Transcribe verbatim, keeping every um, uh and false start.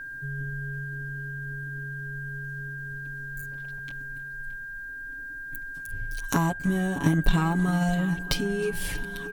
Atme ein paar Mal tief